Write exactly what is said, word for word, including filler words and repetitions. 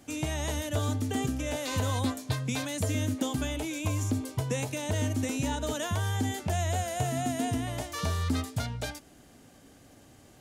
Quiero, te quiero y me siento feliz de quererte y adorarte.